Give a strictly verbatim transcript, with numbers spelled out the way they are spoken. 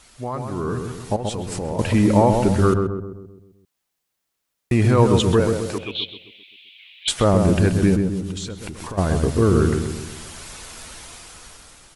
Wanderer also thought he often heard. He held his breath till he found it had been the deceptive cry of a bird.